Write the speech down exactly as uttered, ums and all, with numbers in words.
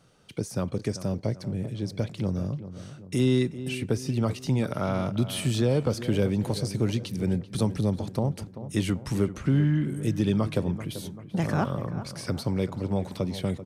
Je sais pas si c'est un podcast à impact, mais j'espère qu'il en a un. Et je suis passé du marketing à d'autres sujets parce que j'avais une conscience écologique qui devenait de plus en plus importante et je pouvais plus aider les marques à vendre plus. D'accord. Euh, parce que ça me semblait complètement en contradiction avec